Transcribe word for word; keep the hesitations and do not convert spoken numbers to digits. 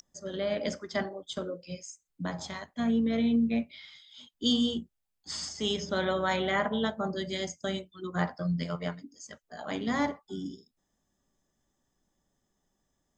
suele escuchar mucho lo que es bachata y merengue y sí suelo bailarla cuando ya estoy en un lugar donde obviamente se pueda bailar y